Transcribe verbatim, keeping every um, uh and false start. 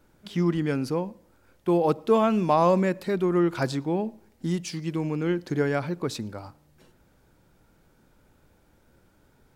기울이면서 또 어떠한 마음의 태도를 가지고 이 주기도문을 드려야 할 것인가?